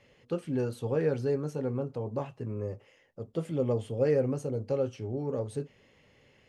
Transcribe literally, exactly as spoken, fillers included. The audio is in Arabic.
طفل صغير زي مثلا ما انت وضحت ان الطفل لو صغير مثلا ثلاث شهور او ست